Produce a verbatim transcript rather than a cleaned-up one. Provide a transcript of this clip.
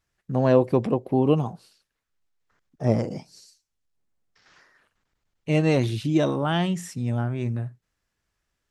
Não é o que eu procuro, não. É. Energia lá em cima, amiga.